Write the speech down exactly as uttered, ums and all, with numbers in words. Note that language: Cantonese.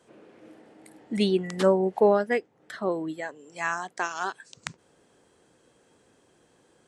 連路過的途人也打